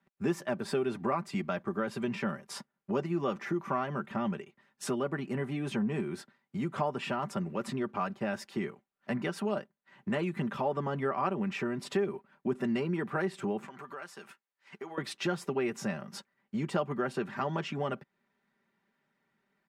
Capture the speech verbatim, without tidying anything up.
This episode is brought to you by Progressive Insurance. Whether you love true crime or comedy, celebrity interviews or news, you call the shots on what's in your podcast queue. And guess what? Now you can call them on your auto insurance too, with the Name Your Price tool from Progressive. It works just the way it sounds. You tell Progressive how much you want to pay.